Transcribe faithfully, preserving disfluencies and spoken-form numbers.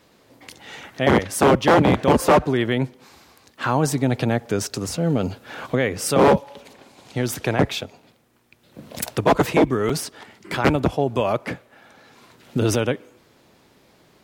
Anyway, so journey, don't stop believing. How is he going to connect this to the sermon? Okay, so here's the connection. The book of Hebrews, kind of the whole book, there's a